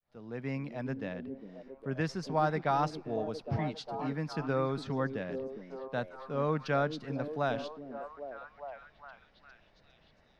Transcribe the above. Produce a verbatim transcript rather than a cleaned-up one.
the living and the dead. For this is why the gospel was preached even to those who are dead, that though judged in the flesh,